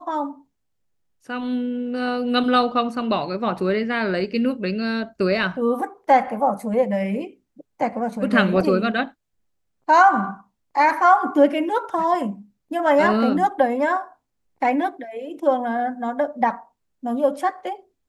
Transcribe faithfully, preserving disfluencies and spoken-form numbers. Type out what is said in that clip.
không? Xong ờ, ngâm lâu không, xong bỏ cái vỏ chuối đấy ra, lấy cái nước đấy ờ, tưới à? Ừ, vứt tẹt cái vỏ chuối ở đấy, vứt tẹt cái vỏ chuối Vứt thẳng đấy vỏ chuối vào thì đất. không, à không, tưới cái nước thôi. Nhưng mà nhá, cái Ừ. nước đấy nhá, cái nước đấy thường là nó đậm đặc, nó nhiều chất đấy.